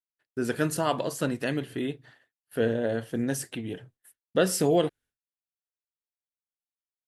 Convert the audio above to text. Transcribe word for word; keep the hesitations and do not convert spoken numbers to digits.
ده اذا كان صعب اصلا يتعمل في ايه، في في الناس الكبيره. بس هو